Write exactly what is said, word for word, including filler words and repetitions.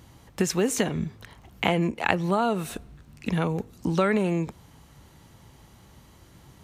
this wisdom. And I love, you know, learning